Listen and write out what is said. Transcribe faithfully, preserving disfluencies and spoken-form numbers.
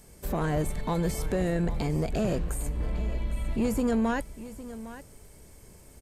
fires on the sperm and the eggs. Using a mic, using a mic.